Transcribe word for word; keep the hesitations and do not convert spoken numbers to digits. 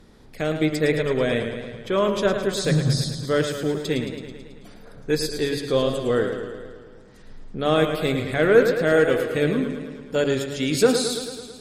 can be taken away. John chapter six, verse fourteen. This is God's word. Now King Herod heard of him, that is Jesus,